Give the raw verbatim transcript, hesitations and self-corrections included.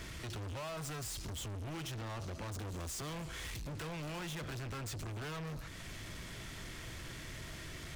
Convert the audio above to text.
Vitor Rosas, professor Rude, da, da pós-graduação. Então, hoje, apresentando esse programa,